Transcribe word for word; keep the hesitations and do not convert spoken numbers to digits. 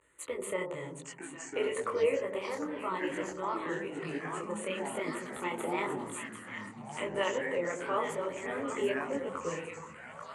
It's been said that it is clear that the heavenly bodies are not moving beings in the same sense as plants and animals, and that if they are also can only be equivocally